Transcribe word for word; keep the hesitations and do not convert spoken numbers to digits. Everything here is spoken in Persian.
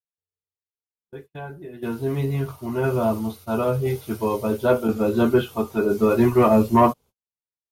فکر کردی اجازه میدیم خونه و مستراحی که با وجب وجبش خاطره داریم رو از ما ببری؟